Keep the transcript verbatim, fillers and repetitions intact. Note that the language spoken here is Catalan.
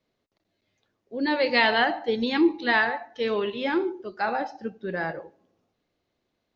Una vegada teníem clar què volíem, tocava estructurar-ho.